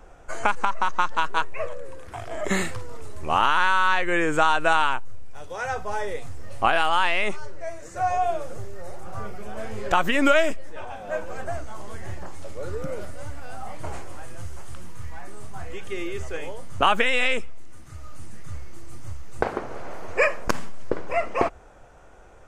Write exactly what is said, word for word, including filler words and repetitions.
Vai, gurizada. Agora vai, hein? Olha lá, hein? Atenção! Tá vindo, hein? O que que é isso, hein? Lá vem, hein?